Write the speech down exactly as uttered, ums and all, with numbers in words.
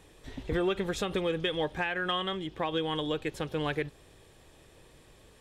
If you're looking for something with a bit more pattern on them, you probably want to look at something like a